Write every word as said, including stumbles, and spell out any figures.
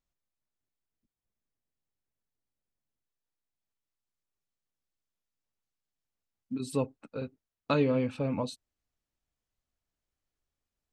بالظبط. آه، ايوه ايوه فاهم قصدي.